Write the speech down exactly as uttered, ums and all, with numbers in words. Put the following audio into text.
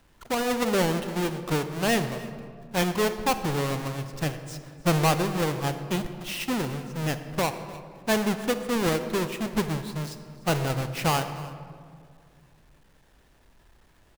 'Twere the lawn to be of good neighbourhood, and grow popular among its tenants. The mother will have eight shillings net profit, and be fit for work till she produces another child.